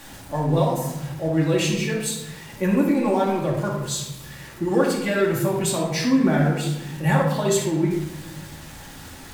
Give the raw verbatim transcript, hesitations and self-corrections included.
our wealth, our relationships, and living in alignment with our purpose. We work together to focus on what truly matters and have a place where we